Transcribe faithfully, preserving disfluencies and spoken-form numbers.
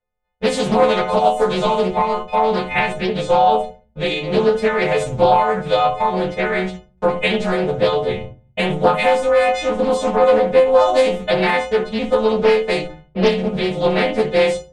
This is more than a call for dissolving Parliament. Parliament has been dissolved. The military has barred the parliamentarians from entering the building. And what has the reaction of the Muslim Brotherhood been? Well, they've gnashed their teeth a little bit. They've, they've lamented this.